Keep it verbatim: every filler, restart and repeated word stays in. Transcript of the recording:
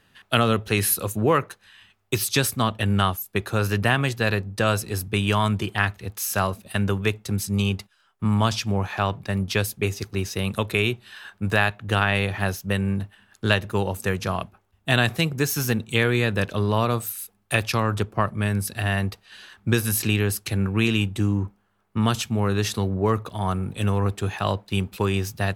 another place of work, it's just not enough because the damage that it does is beyond the act itself, and the victims need much more help than just basically saying, okay, that guy has been let go of their job. And I think this is an area that a lot of H R departments and business leaders can really do much more additional work on in order to help the employees that